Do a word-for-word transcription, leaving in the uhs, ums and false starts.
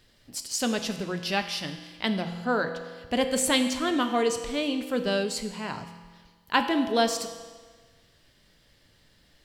so much of the rejection and the hurt, but at the same time, my heart is pained for those who have. I've been blessed